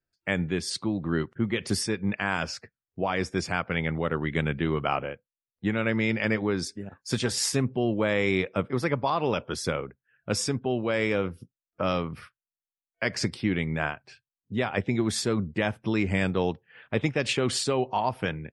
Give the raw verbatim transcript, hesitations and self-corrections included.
and this school group who get to sit and ask, why is this happening and what are we going to do about it? You know what I mean? And it was yeah. such a simple way of, it was like a bottle episode, a simple way of, of executing that. Yeah, I think it was so deftly handled. I think that show so often